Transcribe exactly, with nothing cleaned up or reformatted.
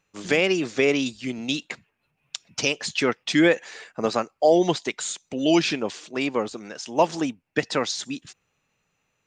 very, very unique texture to it, and there's an almost explosion of flavors. I mean, it's lovely, bittersweet